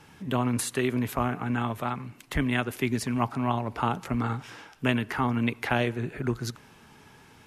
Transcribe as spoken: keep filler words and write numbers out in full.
Don and Stephen, if I, I know of um, too many other figures in rock and roll apart from uh, Leonard Cohen and Nick Cave who look as